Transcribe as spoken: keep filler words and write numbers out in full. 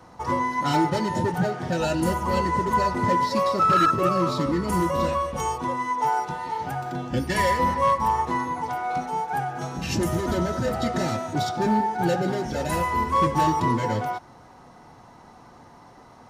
ang bani football খেলার লোক মানে ফুটবল five six এর পরিপূর্ণ হিসেবে নুজা এতে সুব্রত মুখার্জি কাপ স্কুল লেভেলে যারা ফুটবল খেলে